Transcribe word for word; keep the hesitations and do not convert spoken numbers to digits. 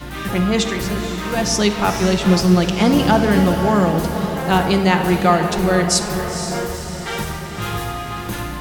In history, so the U S slave population was unlike any other in the world uh, in that regard, to where it's